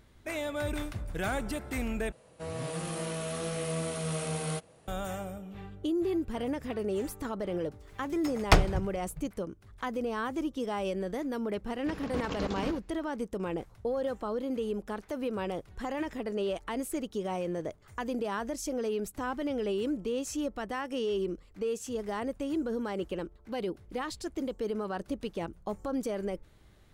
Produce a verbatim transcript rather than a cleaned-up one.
Indian ഭരണഘടനയും സ്ഥാപനങ്ങളും അതിൽ നിന്നാണ് നമ്മുടെ അസ്തിത്വം. അതിനെ ആദരിക്കുക എന്നത് നമ്മുടെ ഭരണഘടനാപരമായ ഉത്തരവാദിത്വമാണ്. ഓരോ പൗരന്റെയും കർത്തവ്യമാണ് ഭരണഘടനയെ അനുസരിക്കുക എന്നത്. അതിന്റെ ആദർശങ്ങളെയും സ്ഥാപനങ്ങളെയും ദേശീയ പതാകയെയും ദേശീയ ഗാനത്തെയും ബഹുമാനിക്കണം. വരൂ, രാഷ്ട്രത്തിന്റെ പെരുമ വർദ്ധിപ്പിക്കാം. ഒപ്പം ചേർന്ന്